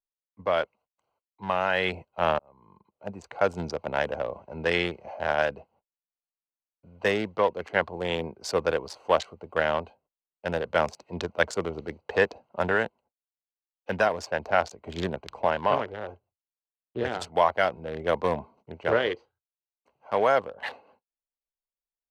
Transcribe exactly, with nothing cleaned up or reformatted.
but my um, I had these cousins up in Idaho, and they had they built their trampoline so that it was flush with the ground, and then it bounced into like so there's a big pit under it, and that was fantastic because you didn't have to climb Oh my up. god. You Yeah. just walk out, and there you go, boom, you're jumping. Right. However